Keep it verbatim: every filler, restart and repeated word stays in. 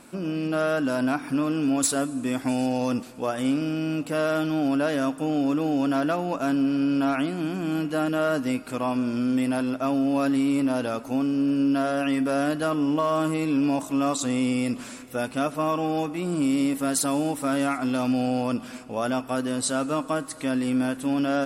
إنا لنحن المسبحون وإن كانوا ليقولون لو أن عندنا ذكرا من الأولين لكنا عباد الله المخلصين فكفروا به فسوف يعلمون ولقد سبقت كلمتنا